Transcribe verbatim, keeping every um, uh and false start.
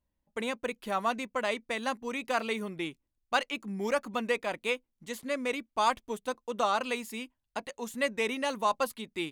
ਆਪਣੀਆਂ ਪ੍ਰੀਖਿਆਵਾਂ ਦੀ ਪੜ੍ਹਾਈ ਪਹਿਲਾਂ ਪੂਰੀ ਕਰ ਲਈ ਹੁੰਦੀ ਪਰ ਇੱਕ ਮੂਰਖ ਬੰਦੇ ਕਰਕੇ ਜਿਸ ਨੇ ਮੇਰੀ ਪਾਠ ਪੁਸਤਕ ਉਧਾਰ ਲਈ ਸੀ ਅਤੇ ਉਸ ਨੇ ਦੇਰੀ ਨਾਲ ਵਾਪਸ ਕੀਤੀ।